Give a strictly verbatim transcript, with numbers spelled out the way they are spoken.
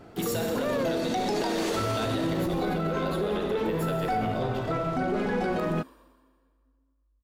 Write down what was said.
Chissà cosa potrebbe diventare quest'Italia che fonda per la sua arretratezza tecnologica.